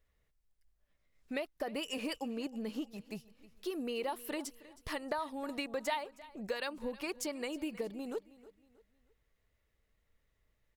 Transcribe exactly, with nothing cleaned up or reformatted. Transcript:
ਮੈਂ ਕਦੇ ਇਹ ਉਮੀਦ ਨਹੀਂ ਕੀਤੀ ਕੀ ਮੇਰਾ ਫਰਿੱਜ ਠੰਡਾ ਹੋਣ ਦੀ ਬਜਾਏ ਗਰਮ ਹੋ ਕੇ ਚੇਨੱਈ ਦੀ ਗਰਮੀ ਨੂੰ